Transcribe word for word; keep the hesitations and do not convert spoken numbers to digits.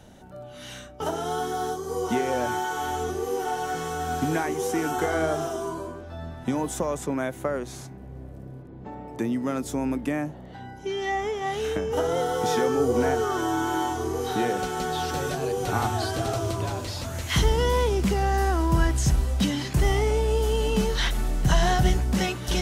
Yeah. You know how you see a girl, you don't talk to them at first, then you run into them again. It's your move now. Yeah. Uh. Hey girl, what's your name? I've been thinking